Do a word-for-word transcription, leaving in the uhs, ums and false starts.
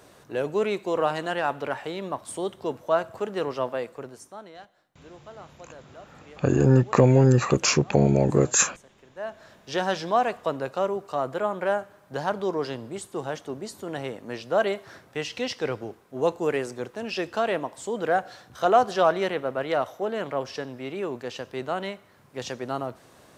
لگوری کو راهنر عبدالرحیم مقصود کو بخواه کرد روجاوای کردستانیه я никому не хочу помогать. جهجمارک قندکار و کادران را ده هر دو روزن بیست و هشت و بیست و نه مجداری پیشکش کربو وکو ریزگرتن جکار مقصود را خلات جالی ری ببریا خولن روشنبیری و گشپیدان گشپیدان